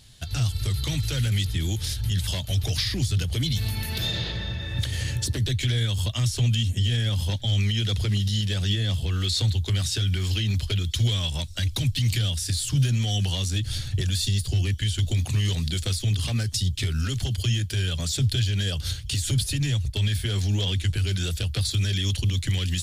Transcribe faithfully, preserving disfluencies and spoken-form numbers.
Harpe, quant à la météo, il fera encore chaud cet après-midi. Spectaculaire incendie hier en milieu d'après-midi derrière le centre commercial de Vrines près de Thouars. Un camping-car s'est soudainement embrasé et le sinistre aurait pu se conclure de façon dramatique. Le propriétaire, un septuagénaire qui s'obstinait en effet à vouloir récupérer des affaires personnelles et autres documents administratifs,